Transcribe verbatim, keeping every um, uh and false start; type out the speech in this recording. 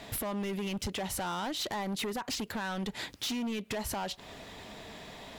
from moving into dressage, and she was actually crowned Junior Dressage